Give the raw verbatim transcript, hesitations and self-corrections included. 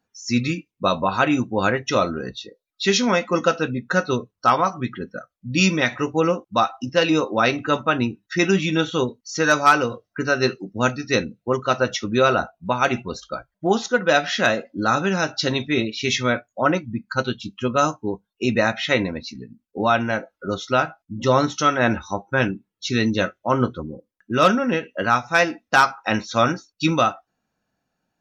CD বা বাহারি উপহারের চল রয়েছে। সে সময় কলকাতার বিখ্যাত তামাক বিক্রেতা ডি ম্যাক্রোপোলো বা ইতালীয় ওয়াইন কোম্পানি ফেরুজিনোসো সেরাভালো ক্রেতাদের উপহার দিতেন কলকাতার ছবিওয়ালা বাহারি পোস্টকার্ড। পোস্টকার্ড ব্যবসায় লাভের হাতছানি পেয়ে সে সময় অনেক বিখ্যাত চিত্রগ্রাহকও এই ব্যবসায় নেমেছিলেন। ওয়ার্নার রোসলার, জনস্টন অ্যান্ড হফম্যান ছিলেন যার অন্যতম। লন্ডনের রাফায়েল টাক অ্যান্ড সন্স কিংবা